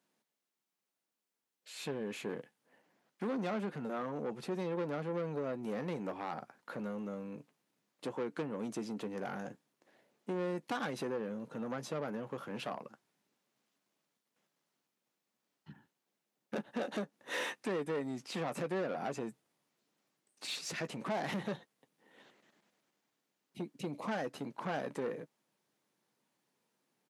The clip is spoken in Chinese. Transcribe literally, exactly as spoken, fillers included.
是是。如果你要是可能，我不确定。如果你要是问个年龄的话，可能能就会更容易接近正确答案，因为大一些的人可能玩七巧板的人会很少了。对对，你至少猜对了，而且还挺快，挺挺快，挺快。对